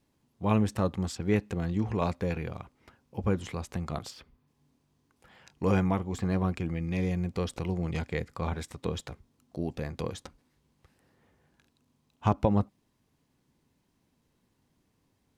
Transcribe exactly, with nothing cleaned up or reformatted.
valmistautumassa viettämään juhla-ateriaa opetuslasten kanssa. Luen Markuksen evankeliumin neljännentoista luvun jakeet kaksitoista kuusitoista. Happamat